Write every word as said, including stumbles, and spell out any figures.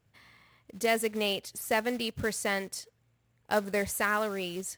designate seventy percent of their salaries